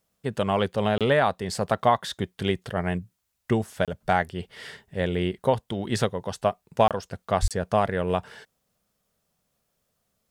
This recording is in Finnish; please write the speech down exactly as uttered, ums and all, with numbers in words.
Hitona oli tuollainen Leatin sata kaksikymmentä litrainen duffelbagi, eli kohtuu isokokoista varustekassia tarjolla.